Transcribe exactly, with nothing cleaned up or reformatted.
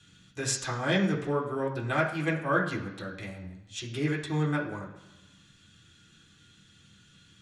This time, the poor girl did not even argue with D'Artagnan. She gave it to him at once.